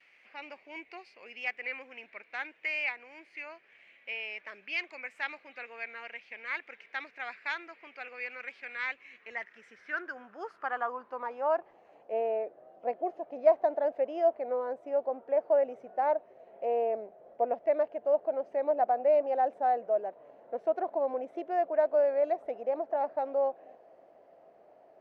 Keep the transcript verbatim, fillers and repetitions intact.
Trabajando juntos, hoy día tenemos un importante anuncio, eh, también conversamos junto al gobernador regional porque estamos trabajando junto al gobierno regional en la adquisición de un bus para el adulto mayor, eh, recursos que ya están transferidos, que no han sido complejos de licitar eh, por los temas que todos conocemos, la pandemia, el alza del dólar. Nosotros como municipio de Curacao de Vélez seguiremos trabajando